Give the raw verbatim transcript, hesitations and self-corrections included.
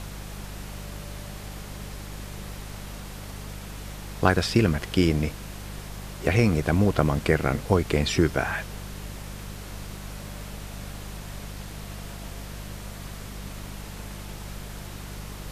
Laita silmät kiinni ja hengitä muutaman kerran oikein syvään.